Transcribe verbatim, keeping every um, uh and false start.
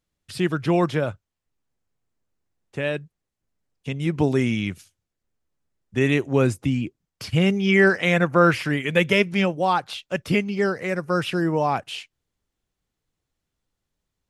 Receiver Georgia. Ted, can you believe that it was the ten-year anniversary, and they gave me a watch, a ten-year anniversary watch